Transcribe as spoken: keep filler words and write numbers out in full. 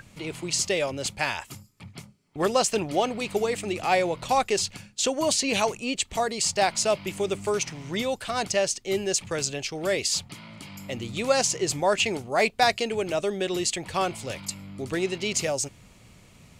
if we stay on this path. We're less than one week away from the Iowa caucus, so we'll see how each party stacks up before the first real contest in this presidential race. And the U S is marching right back into another Middle Eastern conflict. We'll bring you the details.